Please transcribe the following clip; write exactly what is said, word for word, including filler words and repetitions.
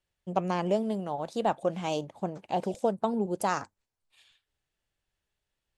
ตำนานเรื่องหนึ่งเนาะที่แบบคนไทยคนเอ่อทุกคนต้องรู้จัก